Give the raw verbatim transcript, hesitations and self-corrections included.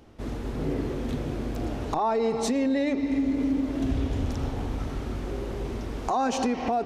Ai cili aș